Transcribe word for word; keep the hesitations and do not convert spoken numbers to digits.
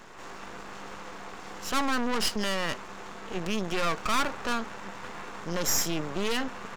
самая мощная видеокарта на себе